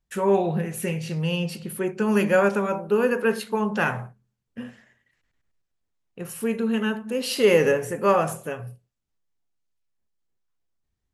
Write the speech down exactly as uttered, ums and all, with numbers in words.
Show recentemente, que foi tão legal, eu estava doida para te contar. Eu fui do Renato Teixeira, você gosta?